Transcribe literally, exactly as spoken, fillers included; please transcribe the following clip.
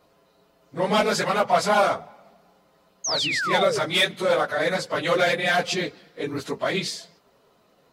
No más la semana pasada asistí al lanzamiento de la cadena española N H en nuestro país.